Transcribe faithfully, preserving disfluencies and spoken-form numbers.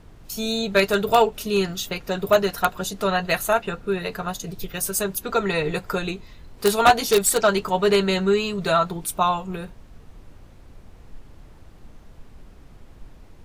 Puis, ben, t'as le droit au clinch. Fait que t'as le droit de te rapprocher de ton adversaire. Puis un peu, euh, comment je te décrirais ça? C'est un petit peu comme le, le collet. T'as sûrement déjà vu ça dans des combats d'M M A ou dans d'autres sports, là.